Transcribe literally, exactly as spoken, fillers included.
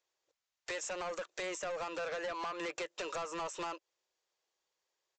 персоналдык пейс алгандарга эле мамлекеттин казынасынан